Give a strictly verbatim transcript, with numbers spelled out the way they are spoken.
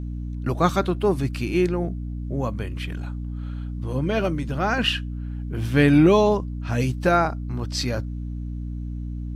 לוקחת אותו וכאילו הוא הבן שלה. ואומר המדרש, ולא הייתה מוציאה